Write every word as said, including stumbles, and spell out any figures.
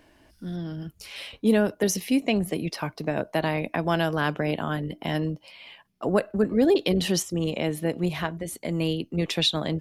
Mm. You know, there's a few things that you talked about that I, I want to elaborate on. And what what really interests me is that we have this innate nutritional